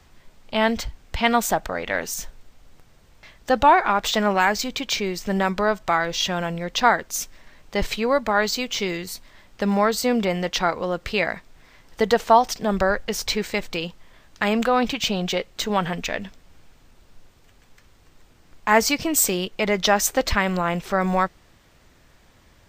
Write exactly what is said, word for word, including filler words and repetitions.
and panel separators. The bar option allows you to choose the number of bars shown on your charts. The fewer bars you choose, the more zoomed in the chart will appear. The default number is two hundred fifty. I am going to change it to one hundred. As you can see, it adjusts the timeline for a more